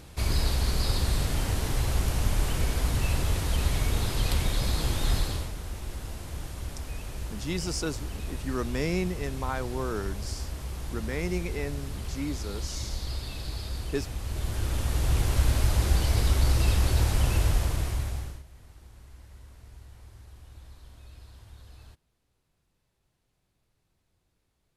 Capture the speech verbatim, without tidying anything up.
And Jesus says, if you remain in my words, remaining in Jesus, his